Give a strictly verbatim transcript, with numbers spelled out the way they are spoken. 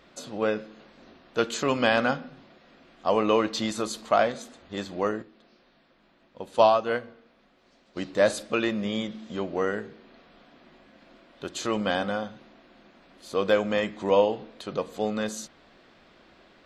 with the true manna, our Lord Jesus Christ, His Word. Oh, Father, we desperately need your Word, the true manna, so that we may grow to the fullness